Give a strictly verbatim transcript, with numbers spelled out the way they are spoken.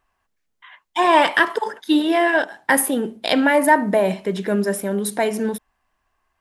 É, a Turquia, assim, é mais aberta, digamos assim, é um dos países